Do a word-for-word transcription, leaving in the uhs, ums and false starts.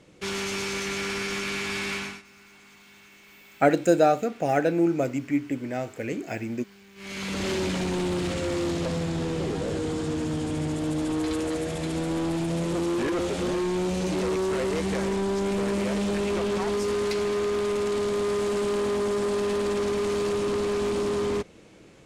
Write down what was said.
அடுத்ததாக பாடநூல் மதிப்பீட்டு வினாக்களை அறிந்து